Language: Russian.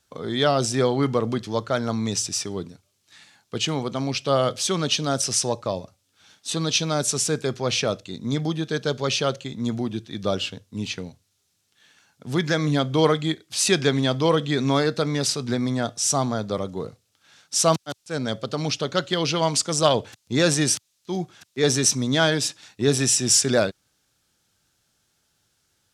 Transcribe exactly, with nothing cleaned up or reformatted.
я сделал выбор быть в локальном месте сегодня. Почему? Потому что все начинается с локала. Все начинается с этой площадки. Не будет этой площадки, не будет и дальше ничего. Вы для меня дороги, все для меня дороги, но это место для меня самое дорогое. Самое ценное, потому что, как я уже вам сказал, я здесь расту, я здесь меняюсь, я здесь исцеляюсь.